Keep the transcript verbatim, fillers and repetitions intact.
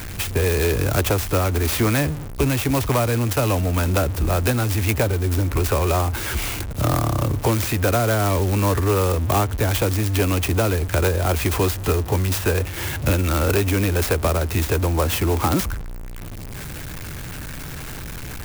de această agresiune, până și Moscova a renunțat la un moment dat la denazificare, de exemplu, sau la uh, considerarea unor uh, acte, așa zis, genocidale, care ar fi fost uh, comise în uh, regiunile separatiste Donbass și Luhansk.